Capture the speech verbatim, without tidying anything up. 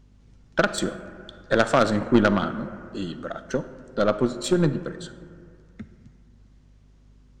Trazione è la fase in cui la mano e il braccio dalla posizione di presa.